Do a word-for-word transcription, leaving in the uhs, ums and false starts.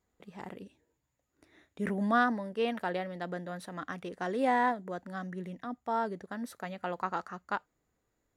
hari-hari. Di rumah mungkin kalian minta bantuan sama adik kalian buat ngambilin apa gitu kan, sukanya kalau kakak-kakak